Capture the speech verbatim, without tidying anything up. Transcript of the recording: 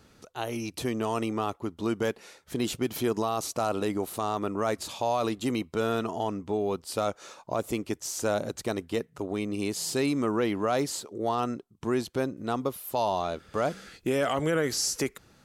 eighty-two ninety mark with Bluebet. Finished midfield last start at Eagle Farm and rates highly. Jimmy Byrne on board, so I think it's uh, it's going to get the win here. C. Marie, race one, Brisbane, number five. Brad? Yeah, I'm going to stick